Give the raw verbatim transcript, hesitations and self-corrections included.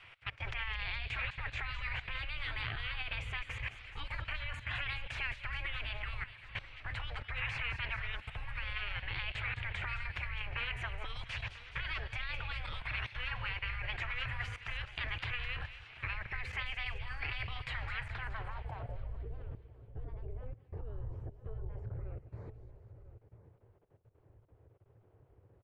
But today, transport trailers hanging on the I eighty-six overpass heading to three ninety North. We're told the crash happened around four a m A tractor trailer carrying bags of mulch had him dangling over the highway there. The driver stopped in the cab. Our crews say they were able to rescue the local.